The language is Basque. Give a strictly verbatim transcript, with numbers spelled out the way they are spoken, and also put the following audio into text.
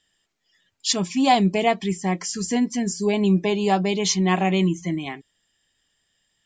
Sofia enperatrizak zuzentzen zuen inperioa bere senarraren izenean.